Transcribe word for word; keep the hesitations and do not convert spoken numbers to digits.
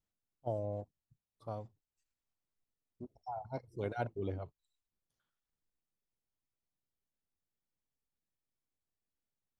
อ๋อครับอ่าให้สวยน่าดูเลยครับ